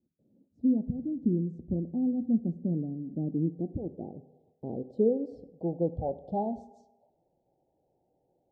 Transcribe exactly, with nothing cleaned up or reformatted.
Sveapodden finns på de allra flesta ställen där du hittar poddar. iTunes, Google Podcasts,